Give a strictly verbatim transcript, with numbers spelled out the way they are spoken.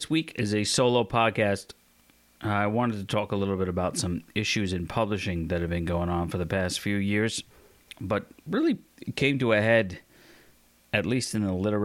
This week is a solo podcast. Uh, I wanted to talk a little bit about some issues in publishing that have been going on for the past few years, but really came to a head, at least in the literary